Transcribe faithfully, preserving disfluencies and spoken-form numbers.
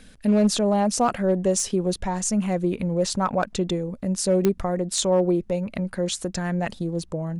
And when Sir Launcelot heard this, he was passing heavy, and wist not what to do, and so departed sore weeping, and cursed the time that he was born.